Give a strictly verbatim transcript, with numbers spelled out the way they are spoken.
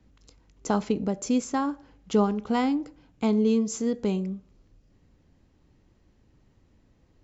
Taufik Batisah John Clang and Lim Tze Peng